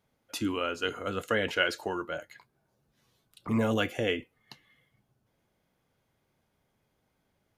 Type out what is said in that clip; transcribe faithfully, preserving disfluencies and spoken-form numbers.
Tua as a as a franchise quarterback. You know, like, hey,